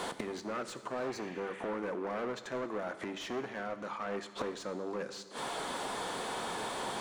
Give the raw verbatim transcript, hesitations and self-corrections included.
It is not surprising, therefore, that wireless telegraphy should have the highest place on the list.